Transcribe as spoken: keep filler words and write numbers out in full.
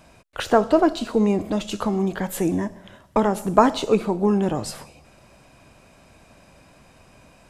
kształtować ich umiejętności komunikacyjne oraz dbać o ich ogólny rozwój.